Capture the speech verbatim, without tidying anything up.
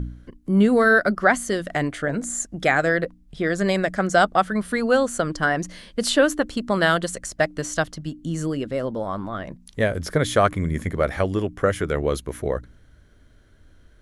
Newer, aggressive entrants gathered, here's a name that comes up, offering free will sometimes. It shows that people now just expect this stuff to be easily available online. Yeah, it's kind of shocking when you think about how little pressure there was before.